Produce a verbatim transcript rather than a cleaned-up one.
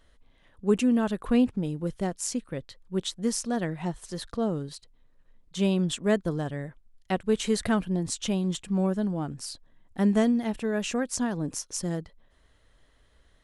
Would you not acquaint me with that secret which this letter hath disclosed?" James read the letter, at which his countenance changed more than once, and then, after a short silence, said,